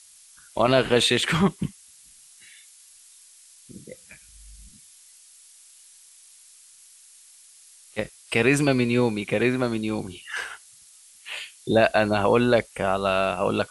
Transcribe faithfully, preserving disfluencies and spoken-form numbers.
وانا اغششكم. ك- كاريزما من يومي، كاريزما من يومي. لا انا هقول لك على هقول لك